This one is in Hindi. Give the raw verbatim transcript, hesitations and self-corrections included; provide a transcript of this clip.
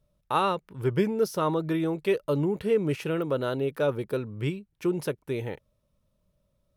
आप विभिन्न सामग्रियों के अनूठे मिश्रण बनाने का विकल्प भी चुन सकते हैं।